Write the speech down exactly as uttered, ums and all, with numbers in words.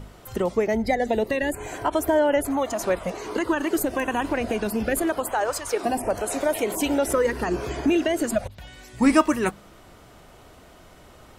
Juegan ya las baloteras. Apostadores, mucha suerte. Recuerde que usted puede ganar cuarenta y dos mil veces lo apostado si acierta las cuatro cifras y el signo zodiacal. Mil veces lo... Juega por el...